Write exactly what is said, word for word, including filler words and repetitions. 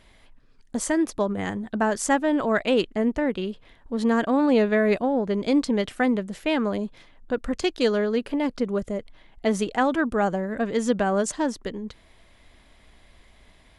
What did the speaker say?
A sensible man, about seven or eight and thirty, was not only a very old and intimate friend of the family, but particularly connected with it, as the elder brother of Isabella's husband.